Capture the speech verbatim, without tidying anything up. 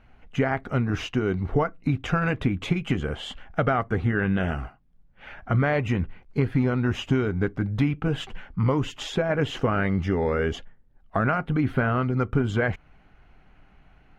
Jack understood what eternity teaches us about the here and now. Imagine if he understood that the deepest, most satisfying joys are not to be found in the possession